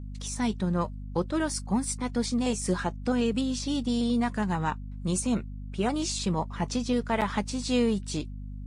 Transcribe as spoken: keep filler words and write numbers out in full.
サイトのオトロスコンスタトシネイスハット エービーシーディー 中川にせんピアニッシモはちじゅうからはちじゅういち